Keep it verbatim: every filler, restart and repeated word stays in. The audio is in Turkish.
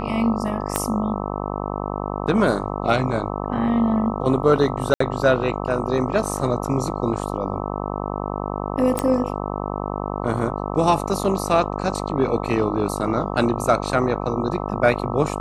En güzel kısmı. Değil mi? Aynen. Aynen. Onu böyle güzel güzel renklendirelim. Biraz sanatımızı konuşturalım. Evet evet. Hı hı. Bu hafta sonu saat kaç gibi okey oluyor sana? Hani biz akşam yapalım dedik de belki boş